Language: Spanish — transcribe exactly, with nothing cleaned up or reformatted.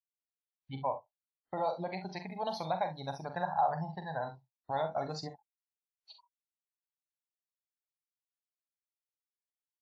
Tipo, pero lo que escuché es que tipo no son las gallinas, sino que las aves en general. ¿Verdad? Algo así.